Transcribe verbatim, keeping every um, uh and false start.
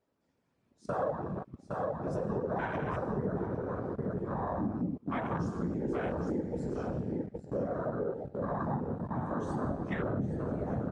So, so as I go back and forth here, um, my first three years, I was able to, uh, first year,